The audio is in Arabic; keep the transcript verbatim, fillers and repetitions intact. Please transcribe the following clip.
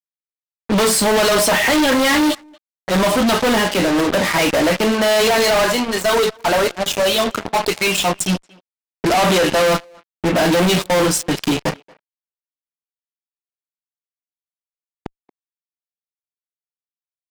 بص، هو لو صحيا يعني المفروض ناكلها كده من غير حاجه، لكن يعني لو عايزين نزود حلاوتها شويه ممكن نحط كريم شانتيه الابيض دوت، يبقى جميل خالص في الكيكه.